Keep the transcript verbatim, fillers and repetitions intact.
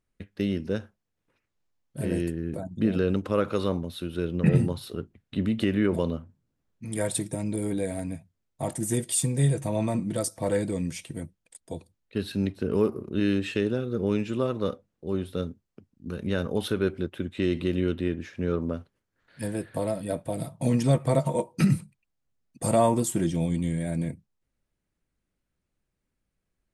değil de Evet, e, bence de. birilerinin para kazanması üzerine olması gibi geliyor bana. Gerçekten de öyle yani. Artık zevk için değil de tamamen biraz paraya dönmüş gibi futbol. Kesinlikle o e, şeyler de oyuncular da o yüzden yani o sebeple Türkiye'ye geliyor diye düşünüyorum ben. Evet, para ya para. Oyuncular para o- para aldığı sürece oynuyor yani.